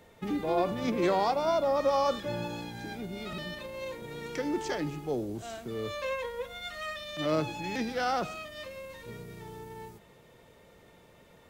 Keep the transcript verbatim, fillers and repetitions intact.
Can you change both? Uh, yes.